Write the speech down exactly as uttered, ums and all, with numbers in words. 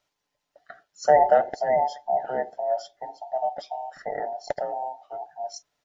So that means we have the responsibility for installing improvements.